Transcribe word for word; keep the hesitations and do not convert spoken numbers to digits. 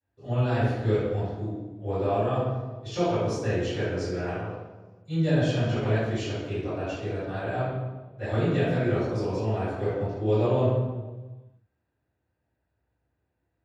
onlinefkör pont hu oldalra, és csatlakozz te is kedvező áron. Ingyenesen csak a legfrissebb két adást éred már el, de ha ingyen feliratkozol az onlinefkör pont hu oldalon,